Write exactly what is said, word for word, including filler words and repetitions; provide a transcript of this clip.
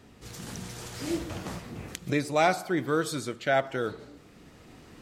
These last three verses of chapter